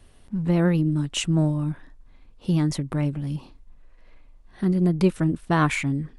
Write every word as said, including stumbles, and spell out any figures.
"Very much more," he answered bravely, "and in a different fashion